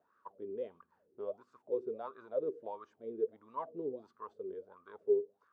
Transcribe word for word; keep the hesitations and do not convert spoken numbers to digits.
not been named. Now, this, of course, is another flaw, which means that we do not know who this person is, and therefore